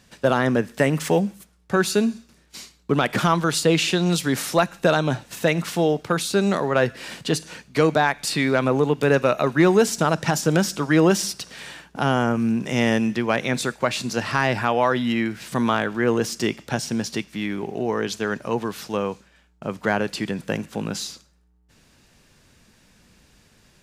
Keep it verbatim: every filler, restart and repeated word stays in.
that I am a thankful person? Would my conversations reflect that I'm a thankful person? Or would I just go back to, I'm a little bit of a, a realist, not a pessimist, a realist? Um, and do I answer questions of, hi, how are you, from my realistic, pessimistic view? Or is there an overflow of gratitude and thankfulness?